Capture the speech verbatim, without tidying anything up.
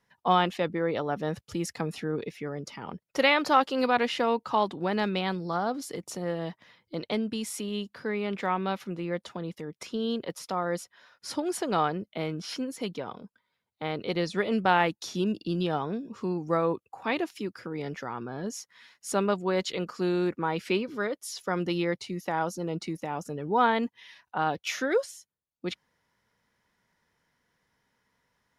on February eleventh. Please come through if you're in town. Today I'm talking about a show called When a Man Loves. It's a an N B C Korean drama from the year twenty thirteen. It stars Song Seung-eun and Shin Se-kyung. And it is written by Kim In-young, who wrote quite a few Korean dramas, some of which include my favorites from the year two thousand and two thousand one, uh, Truth, which